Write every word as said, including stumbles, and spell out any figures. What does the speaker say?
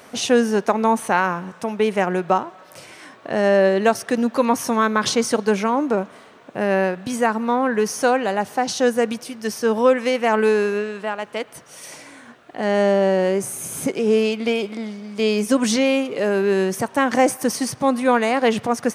choses tendance à tomber vers le bas. Euh, lorsque nous commençons à marcher sur deux jambes, euh, bizarrement, le sol a la fâcheuse habitude de se relever vers, le, vers la tête. Euh, et les, les objets, euh, certains restent suspendus en l'air, et je pense que